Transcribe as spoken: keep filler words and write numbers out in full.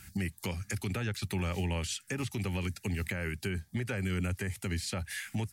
Mikko, että kun tämä jakso tulee ulos, eduskuntavalit on jo käyty, mitä ei ole enää tehtävissä, mutta